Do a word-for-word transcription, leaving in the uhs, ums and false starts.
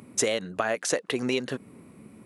end by accepting the inter